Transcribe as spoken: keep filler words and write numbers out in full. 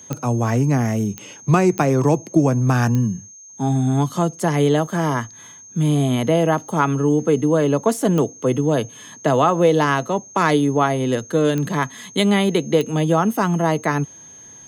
เอาไว้ไงไม่ไปรบกวนมันอ๋อเข้าใจแล้วค่ะแม่ได้รับความรู้ไปด้วยแล้วก็สนุกไปด้วยแต่ว่าเวลาก็ไปไวเหลือเกินค่ะยังไงเด็กๆมาย้อนฟังรายการ